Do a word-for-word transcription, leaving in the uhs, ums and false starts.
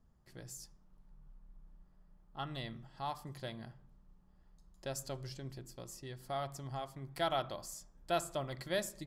Quest. Annehmen. Hafenklänge. Das ist doch bestimmt jetzt was hier. Fahre zum Hafen Karados. Das ist doch eine Quest, die